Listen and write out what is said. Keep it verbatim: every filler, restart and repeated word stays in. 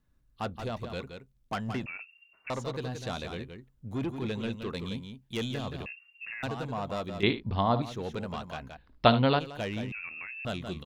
അധ്യാപകർ, പണ്ഡിതർ, സർവകലാശാലകൾ, ഗുരുകുലങ്ങൾ തുടങ്ങി എല്ലാവരും ഭാരതമാതാവിന്റെ ഭാവി ശോഭനമാക്കാൻ തങ്ങളാൽ കഴിയും നൽകുന്നു.